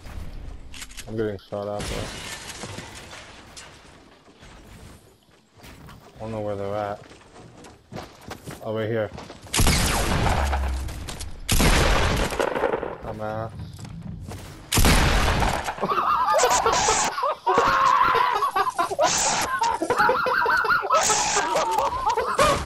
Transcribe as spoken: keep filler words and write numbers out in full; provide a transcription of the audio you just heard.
I'm getting shot at, bro. I don't know where they're at. Over here. Dumbass.